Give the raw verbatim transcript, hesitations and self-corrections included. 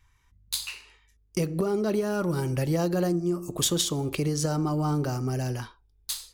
Eggwanga lya Rwanda lyagala nnyo okusosonkereza amawanga amalala.